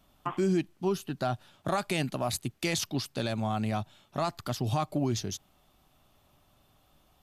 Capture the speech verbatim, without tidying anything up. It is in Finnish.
pystytään rakentavasti keskustelemaan ja ratkaisuhakuisesti